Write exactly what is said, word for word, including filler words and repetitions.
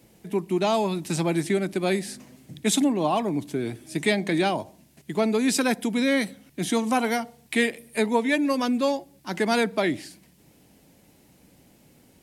torturados, desaparecidos en este país. Eso no lo hablan ustedes, se quedan callados. Y cuando dice la estupidez el señor Vargas, que el gobierno mandó a quemar el país.